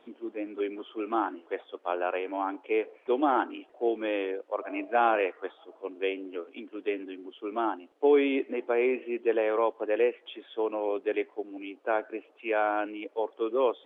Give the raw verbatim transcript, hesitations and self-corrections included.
includendo i musulmani. Questo parleremo anche domani, come organizzare questo convegno includendo i musulmani. Poi nei paesi dell'Europa dell'Est ci sono delle comunità cristiane ortodossi